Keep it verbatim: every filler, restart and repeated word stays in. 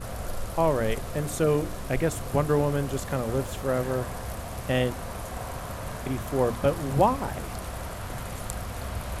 All right, and so I guess Wonder Woman just kind of lives forever, and eighty-four, but why?